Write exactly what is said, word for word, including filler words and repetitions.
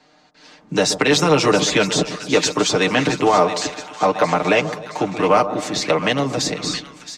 Després de les oracions i els procediments rituals, el camarlenc comprovà oficialment el decés.